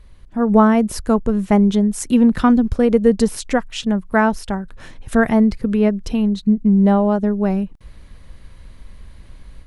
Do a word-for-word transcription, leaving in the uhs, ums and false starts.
Her wide scope of vengeance even contemplated the destruction of Graustark if her end could be obtained n- no other way.